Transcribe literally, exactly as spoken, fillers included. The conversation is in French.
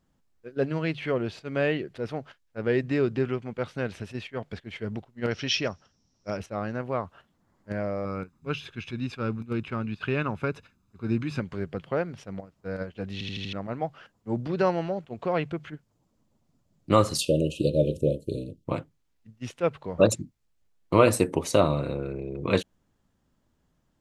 La nourriture, le sommeil, de toute façon, ça va aider au développement personnel, ça c'est sûr, parce que tu vas beaucoup mieux réfléchir. Ça n'a rien à voir. Mais euh, moi, ce que je te dis sur la nourriture industrielle, en fait, c'est qu'au début, ça me posait pas de problème, ça, me- ça- je la digérais normalement. Mais au bout d'un moment, ton corps, il peut plus. Non, c'est sûr, non, je suis d'accord avec toi que, ouais. Il te dit stop, quoi. Ouais, c'est ouais, c'est pour ça. euh, ouais,